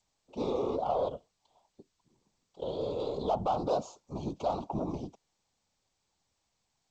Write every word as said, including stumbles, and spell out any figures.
que, a ver, que las bandas mexicanas como México